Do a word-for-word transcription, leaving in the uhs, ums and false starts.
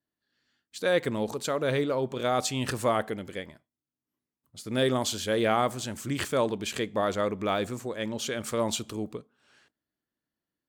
Sterker nog, het zou de hele operatie in gevaar kunnen brengen. Als de Nederlandse zeehavens en vliegvelden beschikbaar zouden blijven voor Engelse en Franse troepen,